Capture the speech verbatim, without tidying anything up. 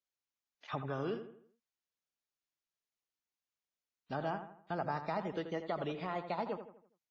Hồng ngữ. Đó đó, nó là ba cái thì tôi sẽ cho bà đi hai cái cho